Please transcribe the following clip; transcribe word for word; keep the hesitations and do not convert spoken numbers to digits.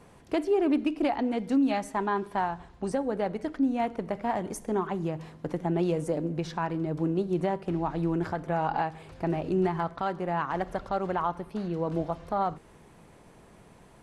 كثير بالذكر أن الدمية سامانثا مزودة بتقنيات الذكاء الاصطناعي وتتميز بشعر بني داكن وعيون خضراء، كما إنها قادرة على التقارب العاطفي ومغطاة